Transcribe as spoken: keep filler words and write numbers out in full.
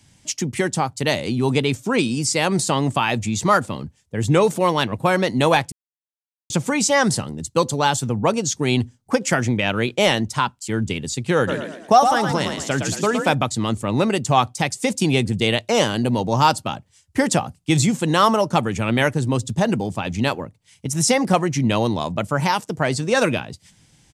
To Pure Talk today, you'll get a free Samsung five G smartphone. There's no four-line requirement, no active. It's a free Samsung that's built to last with a rugged screen, quick charging battery, and top-tier data security. Qualifying, Qualifying plans start just thirty-five bucks a month for unlimited talk, text, fifteen gigs of data, and a mobile hotspot. Pure Talk gives you phenomenal coverage on America's most dependable five G network. It's the same coverage you know and love, but for half the price of the other guys.